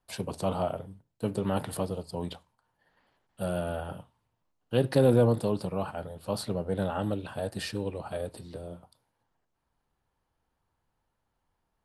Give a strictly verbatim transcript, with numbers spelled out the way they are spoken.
مش هتبطلها، تفضل معاك لفترة طويلة. آه غير كده زي ما انت قلت الراحة، يعني الفصل ما بين العمل، حياة الشغل وحياة ال